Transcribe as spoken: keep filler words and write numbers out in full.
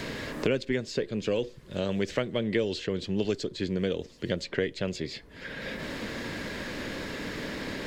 The Reds began to take control, um, with Frank Van Gils showing some lovely touches in the middle, began to create chances.